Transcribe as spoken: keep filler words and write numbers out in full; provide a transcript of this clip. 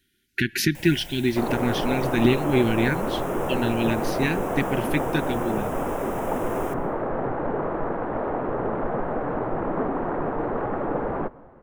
que accepti els codis internacionals de llengua i variants on el valencià té perfecta cabuda.